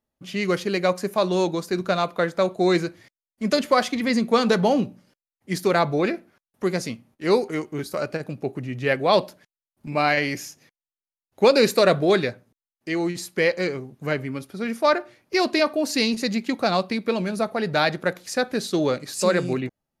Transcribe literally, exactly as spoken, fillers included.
contigo, achei legal o que você falou, gostei do canal por causa de tal coisa. Então, tipo, eu acho que de vez em quando é bom estourar a bolha, porque assim, eu, eu, eu estou até com um pouco de, de ego alto, mas quando eu estouro a bolha, eu espero, vai vir umas pessoas de fora, e eu tenho a consciência de que o canal tem pelo menos a qualidade para que se a pessoa estoure Sim. a bolha